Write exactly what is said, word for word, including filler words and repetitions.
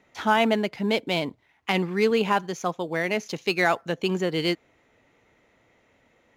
time and the commitment and really have the self-awareness to figure out the things that it is